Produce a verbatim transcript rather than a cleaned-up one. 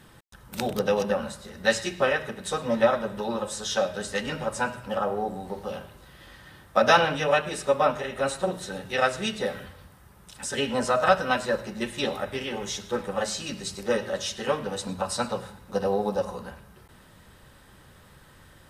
двухгодовой давности достиг порядка пятисот миллиардов долларов США, то есть один процент мирового ВВП. По данным Европейского банка реконструкции и развития, средние затраты на взятки для фирм, оперирующих только в России, достигают от четырёх до восьми процентов годового дохода.